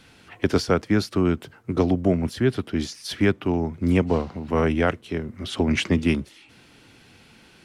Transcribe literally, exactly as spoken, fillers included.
Это соответствует голубому цвету, то есть цвету неба в яркий солнечный день.